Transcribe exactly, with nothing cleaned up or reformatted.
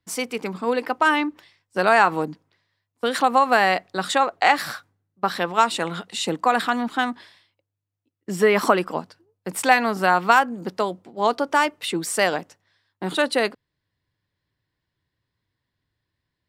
עשיתי, תמחאו לי כפיים, זה לא יעבוד. צריך לבוא ולחשוב איך בחברה של, של כל אחד מכם זה יכול לקרות. אצלנו זה עבד בתור פרוטוטייפ שהוא סרט. אני חושבת ש...